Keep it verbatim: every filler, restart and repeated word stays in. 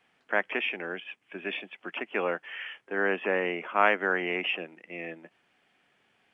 practitioners, physicians in particular, there is a high variation in